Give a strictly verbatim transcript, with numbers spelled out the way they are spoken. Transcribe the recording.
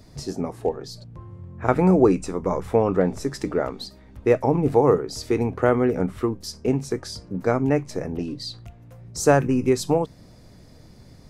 This is not forest. Having a weight of about four hundred sixty grams, they are omnivorous, feeding primarily on fruits, insects, gum, nectar, and leaves. Sadly, their small